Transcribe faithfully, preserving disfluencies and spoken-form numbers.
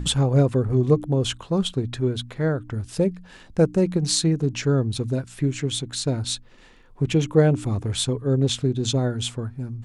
Those, however, who look most closely to his character think that they can see the germs of that future success which his grandfather so earnestly desires for him.